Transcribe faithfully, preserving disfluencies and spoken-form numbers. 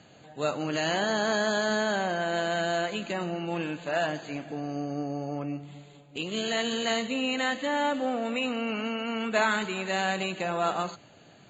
وأولئك هم الفاسقون إلا الذين تابوا من بعد ذلك وأصلحوا